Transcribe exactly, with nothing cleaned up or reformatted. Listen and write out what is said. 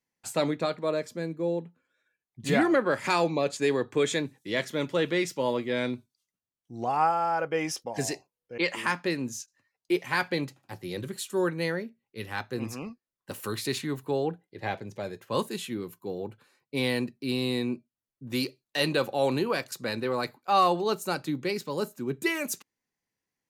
last time we talked about X-Men Gold, do yeah. you remember how much they were pushing the X-Men play baseball again? A lot of baseball. Because it, it happens, it happened at the end of Extraordinary. It happens mm-hmm. the first issue of Gold. It happens by the twelfth issue of Gold. And in the end of All New X-Men, they were like, oh, well, let's not do baseball. Let's do a dance.